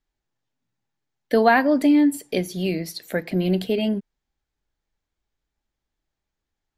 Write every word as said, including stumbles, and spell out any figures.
The waggle dance is used for communicating